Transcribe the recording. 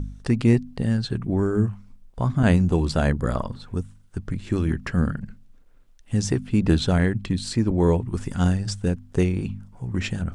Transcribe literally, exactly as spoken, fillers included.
to get, as it were, behind those eyebrows with the peculiar turn, as if he desired to see the world with the eyes that they overshadow.